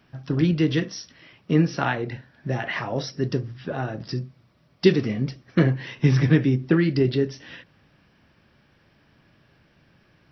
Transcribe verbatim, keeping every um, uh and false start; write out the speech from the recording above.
three digits inside that house. The div, uh, d- dividend is going to be three digits.